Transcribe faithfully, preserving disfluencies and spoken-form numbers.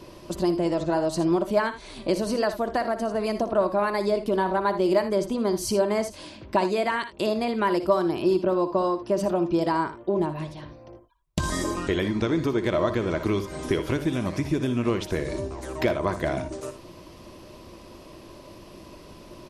treinta y dos grados en Murcia. Eso sí, las fuertes rachas de viento provocaban ayer que una rama de grandes dimensiones cayera en el malecón y provocó que se rompiera una valla. El Ayuntamiento de Caravaca de la Cruz te ofrece la noticia del noroeste. Caravaca.